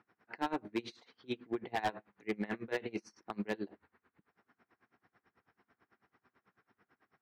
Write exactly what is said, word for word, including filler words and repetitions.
Raka wished he would have remembered his umbrella.